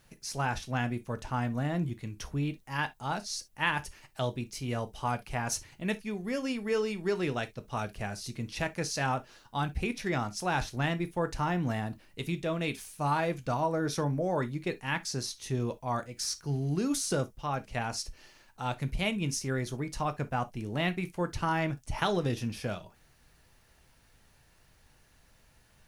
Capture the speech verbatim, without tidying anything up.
slash Land Before Time Land. You can tweet at us at L B T L Podcast. And if you really, really, really like the podcast, you can check us out on Patreon slash Land Before Time Land. If you donate five dollars or more, you get access to our exclusive podcast uh, companion series where we talk about the Land Before Time television show.